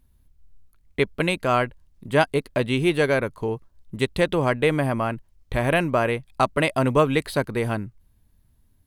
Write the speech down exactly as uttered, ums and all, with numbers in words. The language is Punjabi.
ਟਿੱਪਣੀ ਕਾਰਡ ਜਾਂ ਇੱਕ ਅਜਿਹੀ ਜਗ੍ਹਾ ਰੱਖੋ ਜਿੱਥੇ ਤੁਹਾਡੇ ਮਹਿਮਾਨ ਠਹਿਰਨ ਬਾਰੇ ਆਪਣੇ ਅਨੁਭਵ ਲਿਖ ਸਕਦੇ ਹਨ।